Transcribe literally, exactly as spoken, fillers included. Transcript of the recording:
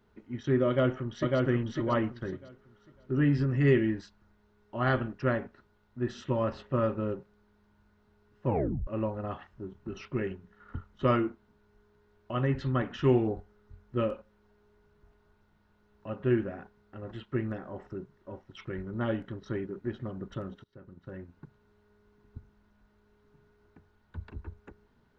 you see that I go from sixteen to eighteen. The reason here is I haven't dragged this slice further forward along enough the, the screen. So I need to make sure that I do that, and I just bring that off the off the screen, and now you can see that this number turns to seventeen.